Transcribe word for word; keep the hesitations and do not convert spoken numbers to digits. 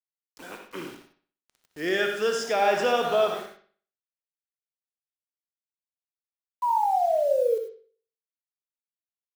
If the skies above...